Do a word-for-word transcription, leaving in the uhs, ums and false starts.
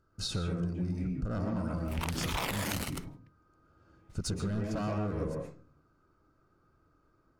Sir, we put our arm around you and say thank you. If it's a grandfather of